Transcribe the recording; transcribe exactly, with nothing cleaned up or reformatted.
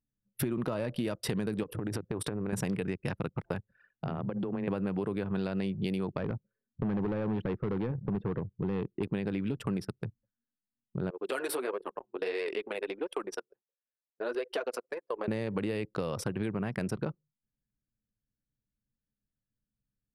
फिर उनका आया कि आप छः महीने तक जॉब छोड़ नहीं सकते। उस टाइम मैंने साइन कर दिया, क्या फ़र्क पड़ता है। बट दो महीने बाद मैं बोर हो गया, हमें लगा नहीं ये नहीं हो पाएगा। तो मैंने बोला यार मुझे टाइफाइड हो गया तो मैं छोड़ रहा हूँ। बोले एक महीने का लीव लो, छोड़ नहीं सकते। मतलब को जॉन्डिस हो गया, मैं छोड़ रहा हूँ। बोले एक महीने का लीव लो, छोड़ नहीं सकते। मैंने क्या कर सकते हैं, तो मैंने बढ़िया एक सर्टिफिकेट बनाया कैंसर का।